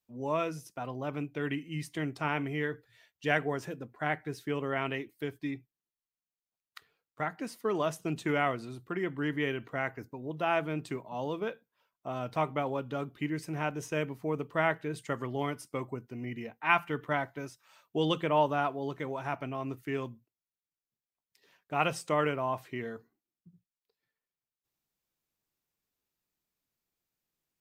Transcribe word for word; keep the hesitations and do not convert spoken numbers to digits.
was. It's about eleven thirty Eastern time here. Jaguars hit the practice field around eight fifty. Practice for less than two hours. It was a pretty abbreviated practice, but we'll dive into all of it. Uh, talk about what Doug Peterson had to say before the practice. Trevor Lawrence spoke with the media after practice. We'll look at all that. We'll look at what happened on the field. Got to start it off here.